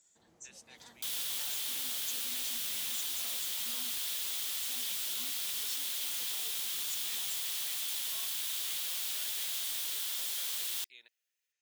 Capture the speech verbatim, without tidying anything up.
This next week.